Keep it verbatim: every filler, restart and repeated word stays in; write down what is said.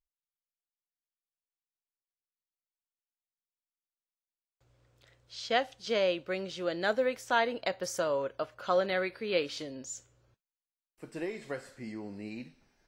Chef Jay brings you another exciting episode of Culinary Creations. For today's recipe, you'll need